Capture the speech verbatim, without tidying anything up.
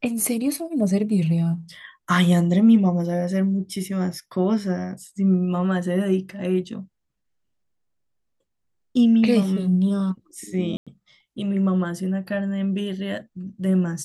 ¿En serio saben hacer birria? Ay, André, mi mamá sabe hacer muchísimas cosas. Y mi mamá se dedica a ello. Y mi ¡Qué mamá, genial! sí, y mi mamá hace una carne en birria demasiado